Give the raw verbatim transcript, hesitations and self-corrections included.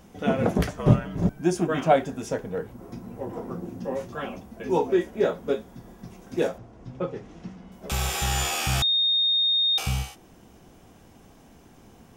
that at the time. This would ground. be tied to the secondary. Or, or, or ground, basically. Well, they, yeah, but, yeah, okay.